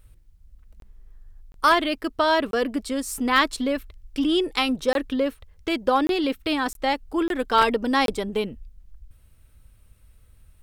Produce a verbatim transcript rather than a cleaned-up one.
हर इक भार वर्ग च snatch lift, clean and jerk lift ते दौनें लिफ्टें आस्तै कुल रिकार्ड बनाए जंदे न।